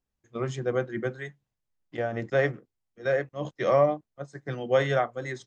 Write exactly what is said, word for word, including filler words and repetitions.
التكنولوجيا ده بدري بدري. يعني تلاقي، تلاقي ابن اختي اه ماسك الموبايل عمال